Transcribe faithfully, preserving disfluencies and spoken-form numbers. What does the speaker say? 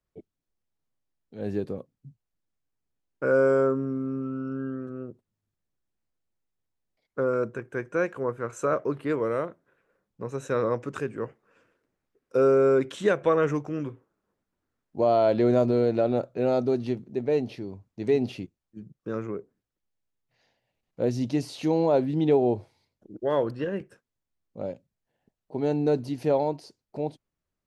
Vas-y, à toi. Euh, euh, tac, tac, tac, on va faire ça. Ok, voilà. Non, ça, c'est un, un peu très dur. Euh, qui a peint la Joconde? Ouah, Leonardo, Leonardo Leonardo da Vinci. Da Vinci. Bien joué. Vas-y, question à huit mille euros. Waouh, direct. Ouais. Combien de notes différentes compte